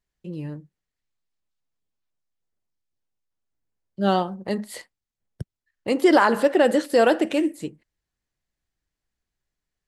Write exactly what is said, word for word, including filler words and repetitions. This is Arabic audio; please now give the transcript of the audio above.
ايوه. اه انت، انت اللي على فكرة دي اختياراتك انت.